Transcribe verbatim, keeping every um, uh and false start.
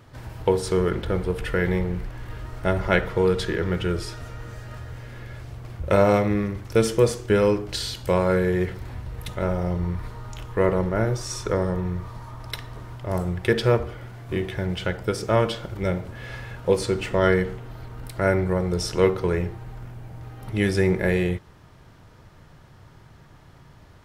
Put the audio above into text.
Also in terms of training uh, high quality images. Um, this was built by um, Radames um, on GitHub. You can check this out and then also try and run this locally using a